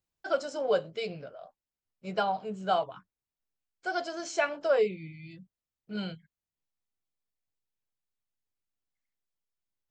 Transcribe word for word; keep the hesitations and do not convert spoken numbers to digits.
这个就是稳定的了，你懂你知道吧？这个就是相对于，嗯，